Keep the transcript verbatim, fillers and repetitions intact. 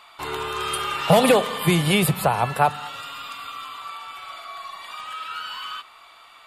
หงหยก วี ยี่สิบสาม ครับ